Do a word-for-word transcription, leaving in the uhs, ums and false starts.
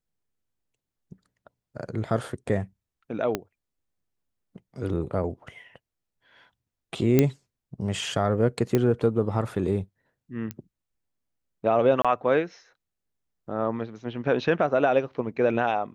الحرف الكام؟ الأول. الأول. اوكي. مش عربيات كتير اللي بتبدأ بحرف الايه؟ امم العربية نوعها كويس. آه، مش بس مش مش هينفع أسأل عليك أكتر من كده، لأنها